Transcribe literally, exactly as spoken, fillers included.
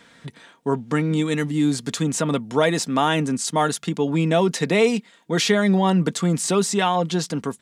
We're bringing you interviews between some of the brightest minds and smartest people we know. Today, we're sharing one between sociologist and professor